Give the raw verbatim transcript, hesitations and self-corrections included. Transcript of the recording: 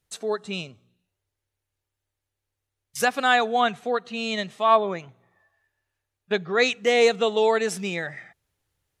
fourteen. Zephaniah one, fourteen and following. The great day of the Lord is near.